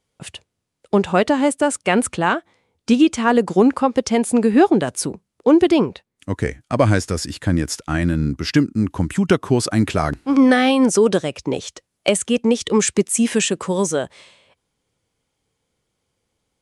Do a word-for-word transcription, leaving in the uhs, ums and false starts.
Und heute heißt das ganz klar, digitale Grundkompetenzen gehören dazu. Unbedingt. Okay, aber heißt das, ich kann jetzt einen bestimmten Computerkurs einklagen? Nein, so direkt nicht. Es geht nicht um spezifische Kurse.